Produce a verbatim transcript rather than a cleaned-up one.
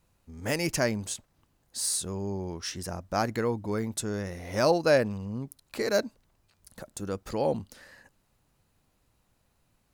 many times. So she's a bad girl going to hell then. Okay then, cut to the prom.